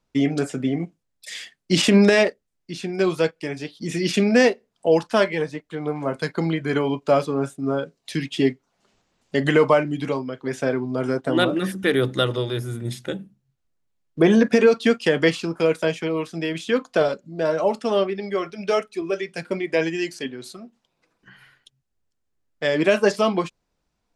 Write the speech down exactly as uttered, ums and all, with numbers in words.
Diyeyim nasıl diyeyim? İşimde işimde uzak gelecek. İşimde orta gelecek planım var. Takım lideri olup daha sonrasında Türkiye ya global müdür olmak vesaire bunlar zaten Bunlar var. nasıl periyotlarda oluyor sizin işte? Belli periyot yok ya. beş yıl kalırsan şöyle olursun diye bir şey yok da yani ortalama benim gördüğüm dört yılda bir takım liderliğine yükseliyorsun. Ee, biraz da açılan boş